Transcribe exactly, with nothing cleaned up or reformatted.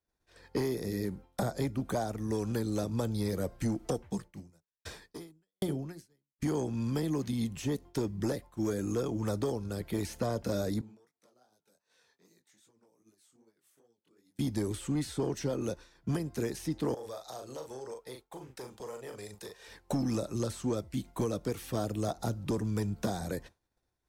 e eh, a educarlo nella maniera più opportuna. E è un esempio Melody Jet Blackwell, una donna che è stata immortalata, e ci sono le sue foto e video sui social mentre si trova al lavoro e contemporaneamente culla la sua piccola per farla addormentare.